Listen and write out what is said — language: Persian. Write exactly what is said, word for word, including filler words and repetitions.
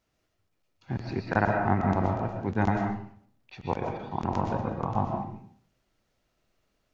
از یه طرف هم ناراحت بودم که باید خانواده نگاهم